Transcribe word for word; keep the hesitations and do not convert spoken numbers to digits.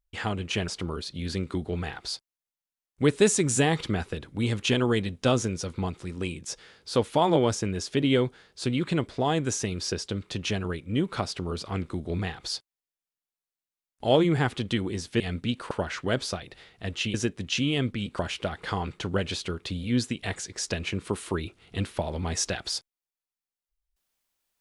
how to generate customers using Google Maps. With this exact method, we have generated dozens of monthly leads, so follow us in this video so you can apply the same system to generate new customers on Google Maps. All you have to do is visit G M B Crush website at G visit the G M B crush dot com to register to use the X extension for free and follow my steps.